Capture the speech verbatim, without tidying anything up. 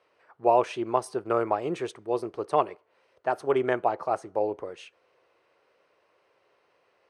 while she must have known my interest wasn't platonic. That's what he meant by classic bowl approach.